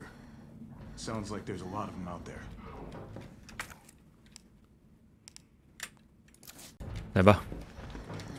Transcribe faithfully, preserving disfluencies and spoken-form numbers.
Sounds like there's a lot of them out there. Là-bas.